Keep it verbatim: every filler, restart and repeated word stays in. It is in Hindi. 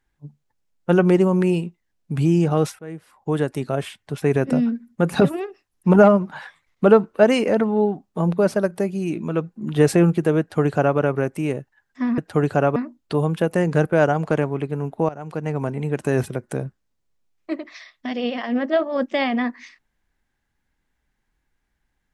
मतलब मेरी मम्मी भी हाउसवाइफ हो जाती, काश तो सही रहता। हम्म। मतलब क्यों? मतलब हम- मतलब अरे यार वो, हमको ऐसा लगता है कि मतलब जैसे ही उनकी तबीयत थोड़ी खराब खराब रहती है, हाँ थोड़ी खराब, हाँ। तो हम चाहते हैं घर पे आराम करें वो, लेकिन उनको आराम करने का मन ही नहीं करता है, जैसे लगता है। अरे यार मतलब होता है ना।